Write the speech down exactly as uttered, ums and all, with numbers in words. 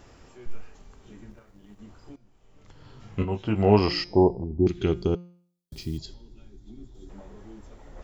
Ну ты можешь что сберкота учить.